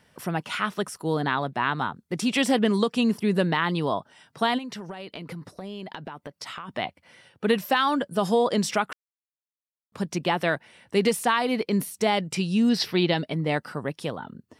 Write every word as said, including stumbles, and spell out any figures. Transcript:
from a Catholic school in Alabama. The teachers had been looking through the manual, planning to write and complain about the topic, but had found the whole instruction put together. They decided instead to use freedom in their curriculum.